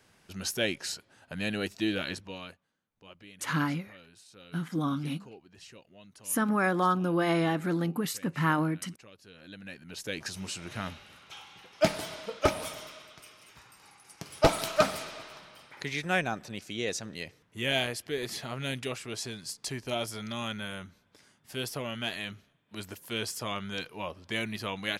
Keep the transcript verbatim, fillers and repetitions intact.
mistakes, and the only way to do that is by by being tired so of longing. With this shot one time, somewhere along the way, I've relinquished the power to try to eliminate the mistakes as much as we can. Because you've known Anthony for years, haven't you? Yeah, it's been, it's, I've known Joshua since two thousand nine. Um, first time I met him was the first time that, well, the only time we actually